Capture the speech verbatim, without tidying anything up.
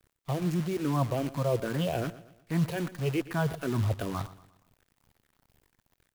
ᱟᱢ ᱡᱩᱫᱤ ᱱᱚᱣᱟ ᱵᱟᱢ ᱠᱚᱨᱟᱣ ᱫᱟᱲᱮᱭᱟᱜᱼᱟ, ᱮᱱᱠᱷᱟᱱ ᱠᱨᱮᱰᱤᱴ ᱠᱟᱨᱰ ᱟᱞᱚᱢ ᱦᱟᱛᱟᱣᱟ।